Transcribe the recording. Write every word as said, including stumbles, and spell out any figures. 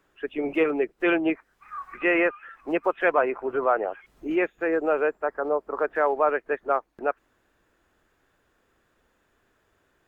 przeciwmgielnych, tylnych, gdzie jest nie potrzeba ich używania. I jeszcze jedna rzecz taka, no trochę trzeba uważać też na, na